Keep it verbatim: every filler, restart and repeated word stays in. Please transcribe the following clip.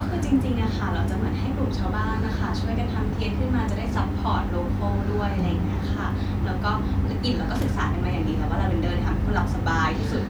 คือจริงๆอะค่ะเราจะเหมือนให้กลุ่มชาวบ้านนะคะช่วยกันทำเทียนขึ้นมาจะได้ซัพพอร์ตโลคอลด้วยอะไรอย่างเงี้ยค่ะแล้วก็อินแล้วก็ศึกษากันมาอย่างดีแล้วว่าลาเวนเดอร์ทำให้คนหลับสบายที่สุด